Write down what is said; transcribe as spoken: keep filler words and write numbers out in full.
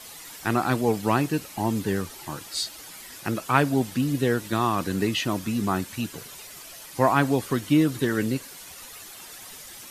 and I will write it on their hearts. And I will be their God, and they shall be my people. For I will forgive their iniquity